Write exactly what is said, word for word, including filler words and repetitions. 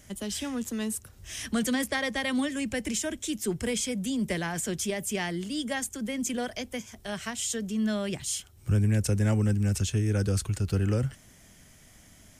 Și eu mulțumesc. Mulțumesc tare, tare mult lui Petrișor Chițu, președinte la Asociația Liga Studenților E T H din Iași. Bună dimineața, Dina, bună dimineața și radioascultătorilor.